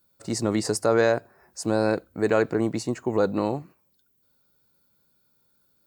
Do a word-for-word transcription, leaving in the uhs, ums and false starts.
V té nové sestavě jsme vydali první písničku v lednu